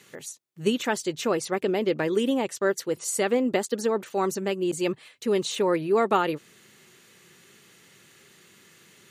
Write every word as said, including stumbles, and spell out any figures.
The trusted choice recommended by leading experts with seven best absorbed forms of magnesium to ensure your body